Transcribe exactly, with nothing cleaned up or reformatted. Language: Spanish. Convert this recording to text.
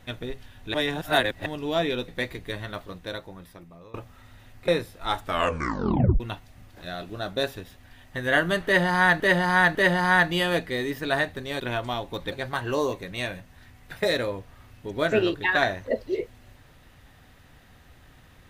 Le voy a estar en un lugar y el otro pesque que es en la frontera con El Salvador, que es hasta algunas, algunas veces. Generalmente es esa, esa nieve que dice la gente, nieve llamado Cote, que es más lodo que nieve, pero pues bueno, sí, es lo que cae.